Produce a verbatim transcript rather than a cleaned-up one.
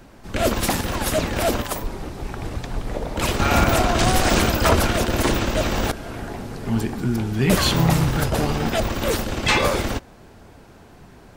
Was it this one?